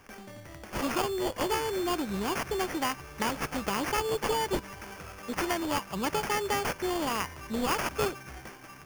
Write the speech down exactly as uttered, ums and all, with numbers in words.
自然に笑顔になる宮敷の日は毎月だいさん日曜日。宇都宮表参道スクエア宮敷。